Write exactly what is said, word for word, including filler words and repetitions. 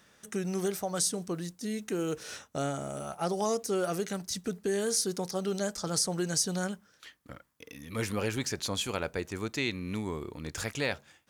Une nouvelle formation politique euh, euh, à droite, avec un petit peu de P S, est en train de naître à l'Assemblée nationale ? Et moi, je me réjouis que cette censure, elle n'a pas été votée. Nous, euh, on est très clair.